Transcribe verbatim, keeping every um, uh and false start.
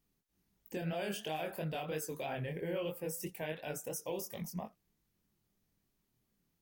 Der neue Stahl kann dabei sogar eine höhere Festigkeit als das Ausgangsmaterial.